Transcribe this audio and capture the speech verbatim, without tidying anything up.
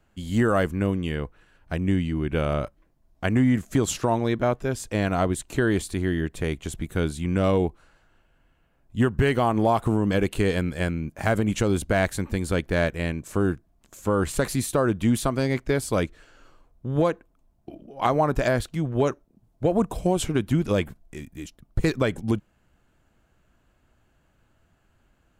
year I've known you, I knew you would. Uh, I knew you'd feel strongly about this, and I was curious to hear your take, just because you know you're big on locker room etiquette and and having each other's backs and things like that. And for for Sexy Star to do something like this, like what I wanted to ask you, what what would cause her to do like like.